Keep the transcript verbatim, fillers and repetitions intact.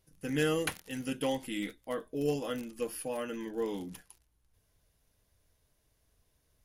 The mill and the donkey are all on the Farnham Road.